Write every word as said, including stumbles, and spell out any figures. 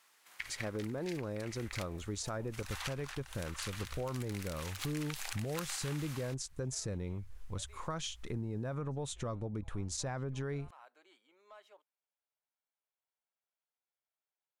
have in many lands and tongues recited the pathetic defense of the poor Mingo, who, more sinned against than sinning, was crushed in the inevitable struggle between savagery